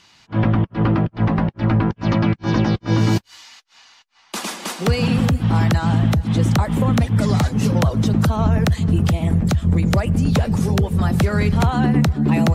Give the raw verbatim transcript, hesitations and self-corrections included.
We are not just art for Michelangelo to carve. He can't rewrite the aggro of my fury heart. I